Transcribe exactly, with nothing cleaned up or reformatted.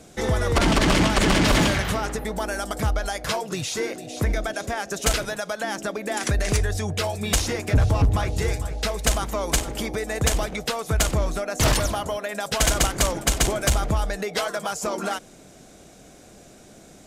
If you want it, I'ma cop it like holy shit. Think about the past, the struggle that never lasts. Now we laugh at the haters who don't mean shit. Get up off my dick, toast to my foes. Keeping it in while you froze for the pose. No, that's not where my role ain't a part of my code. Born in my palm in the yard of my soul. Like